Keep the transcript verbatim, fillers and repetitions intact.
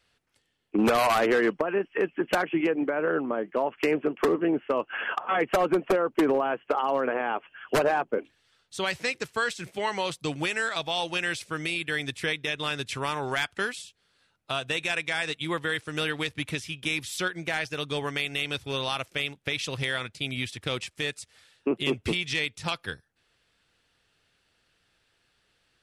No, I hear you, but it's it's it's actually getting better, and my golf game's improving. So, all right, so I was in therapy the last hour and a half. What happened? So I think the first and foremost, the winner of all winners for me during the trade deadline, the Toronto Raptors. Uh, they got a guy that you are very familiar with because he gave certain guys that'll go remain nameless with a lot of fame, facial hair on a team you used to coach fits in P J Tucker.